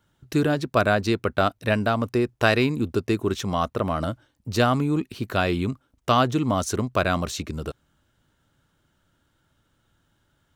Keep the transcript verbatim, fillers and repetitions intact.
പൃഥ്വിരാജ് പരാജയപ്പെട്ട രണ്ടാമത്തെ തരൈൻ യുദ്ധത്തെക്കുറിച്ച് മാത്രമാണ് ജാമിഉൽ ഹികായയും താജുൽ മാസിറും പരാമർശിക്കുന്നത്.